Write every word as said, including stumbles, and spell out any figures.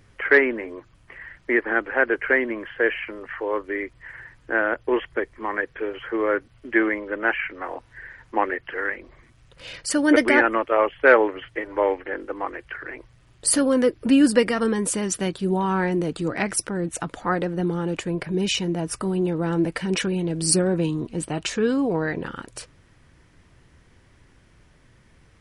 training. We have had a training session for the uh, Uzbek monitors who are doing the national monitoring. So when but the go- we are not ourselves involved in the monitoring. So when the, the Uzbek government says that you are and that your experts are part of the monitoring commission that's going around the country and observing, is that true or not?